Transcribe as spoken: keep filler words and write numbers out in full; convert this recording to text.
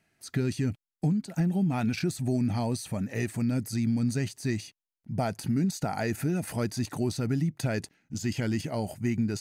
Kirche und ein romanisches Wohnhaus von elfhundertsiebenundsechzig. Bad Münstereifel erfreut sich großer Beliebtheit, sicherlich auch wegen des